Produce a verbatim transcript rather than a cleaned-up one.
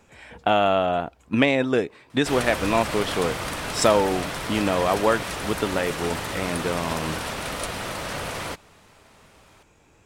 Uh, man, look, this is what happened, long story short. So, you know, I worked with the label, and um,